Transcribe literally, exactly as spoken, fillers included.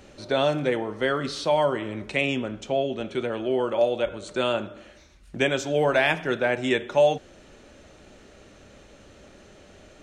was done, they were very sorry and came and told unto their Lord all that was done. Then his Lord after that he had called